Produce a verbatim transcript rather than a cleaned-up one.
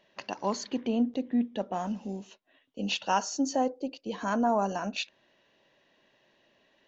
Der ausgedehnte Güterbahnhof, den straßenseitig die Hanauer Landstraße